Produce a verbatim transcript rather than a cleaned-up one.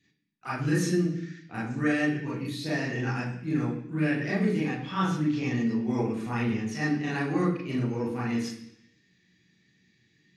I've listened, I've read what you said, and I've, you know, read everything I possibly can in the world of finance, and and I work in the world of finance